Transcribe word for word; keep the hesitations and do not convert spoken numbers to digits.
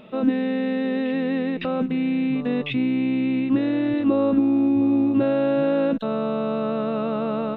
Ne cabine cinema lumenta.